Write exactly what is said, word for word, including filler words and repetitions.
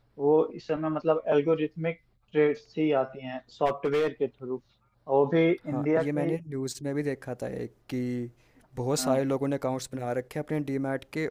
वो इस समय मतलब एल्गोरिथमिक ट्रेड्स ही आती हैं सॉफ्टवेयर के थ्रू, वो भी हाँ, इंडिया ये की। मैंने न्यूज़ में भी देखा था एक कि बहुत हाँ सारे लोगों ने अकाउंट्स बना रखे हैं अपने डीमैट के,